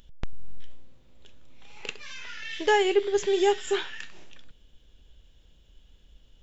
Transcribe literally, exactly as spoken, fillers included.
да я люблю посмеяться